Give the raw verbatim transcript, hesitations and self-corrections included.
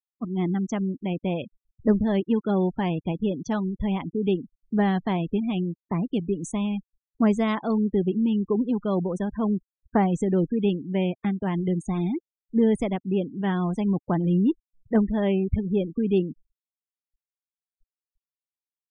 một nghìn năm trăm đài tệ, đồng thời yêu cầu phải cải thiện trong thời hạn quy định và phải tiến hành tái kiểm định xe. Ngoài ra, ông Từ Vĩnh Minh cũng yêu cầu Bộ Giao thông phải sửa đổi quy định về an toàn đường xá, đưa xe đạp điện vào danh mục quản lý, đồng thời thực hiện quy định